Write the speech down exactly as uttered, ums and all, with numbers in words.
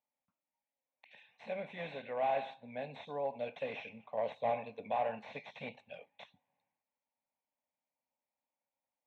Seven fused are derived from the mensural notation corresponding to the modern sixteenth note.